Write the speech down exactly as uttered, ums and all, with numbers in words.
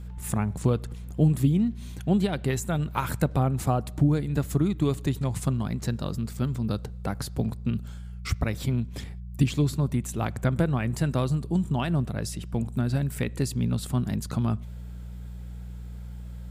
Frankfurt und Wien. Und ja, gestern Achterbahnfahrt pur. In der Früh durfte ich noch von neunzehntausendfünfhundert DAX-Punkten sprechen. Die Schlussnotiz lag dann bei neunzehntausendneununddreißig Punkten, also ein fettes Minus von eins Komma